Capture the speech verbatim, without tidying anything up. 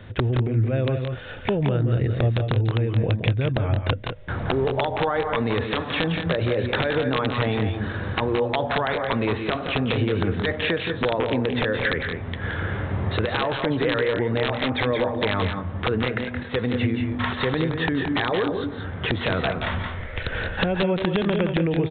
بالفيروس رغم أن إصابته غير مؤكدة بعد. We will operate on the assumption that he has COVID nineteen and we will operate on the assumption that he is infectious while in the territory. So the Alice Springs area will now enter a lockdown for the next seventy-two hours to Saturday. هذا وتجنبت جنوب